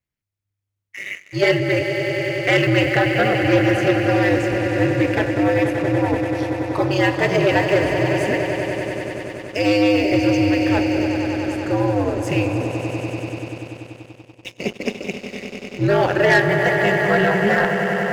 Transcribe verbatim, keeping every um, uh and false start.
Y el, me, el mecato no viene siendo eso. El mecato es como comida callejera que es dulce. Eh, eso es un mecato. Es como, sí. No, realmente aquí en Colombia